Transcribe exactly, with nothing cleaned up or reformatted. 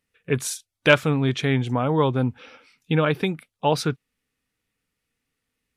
It's definitely changed my world. And, you know, I think also